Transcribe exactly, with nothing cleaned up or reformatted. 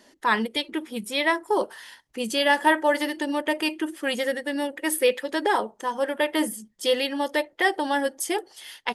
পানিতে একটু ভিজিয়ে রাখো। ভিজিয়ে রাখার পরে যদি তুমি ওটাকে একটু ফ্রিজে যদি তুমি ওটাকে সেট হতে দাও, তাহলে ওটা একটা জেলির মতো একটা তোমার হচ্ছে